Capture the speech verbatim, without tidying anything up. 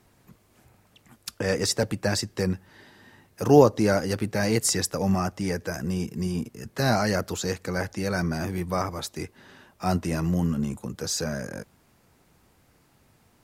ja sitä pitää sitten ruotia ja pitää etsiä sitä omaa tietä, niin, niin tämä ajatus ehkä lähti elämään hyvin vahvasti Antin ja mun niin kuin tässä